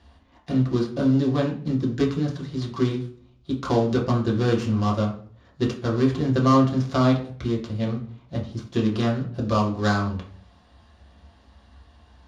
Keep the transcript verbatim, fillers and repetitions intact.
and it was only when, in the bitterness of his grief, he called upon the Virgin Mother, that a rift in the mountain-side appeared to him, and he stood again above ground.